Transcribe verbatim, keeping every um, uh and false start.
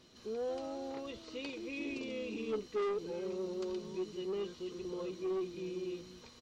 Усієї ти, о, бідне судь моєї,